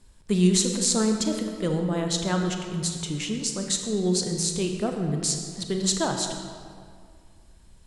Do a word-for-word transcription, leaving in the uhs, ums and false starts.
The use of the scientific film by established institutions like schools and state governments has been discussed.